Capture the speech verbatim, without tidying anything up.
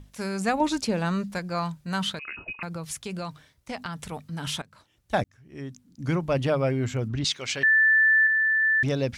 założycielem tego naszego teatru naszego. Tak, Grupa działa już od blisko sześciu lat. Wiele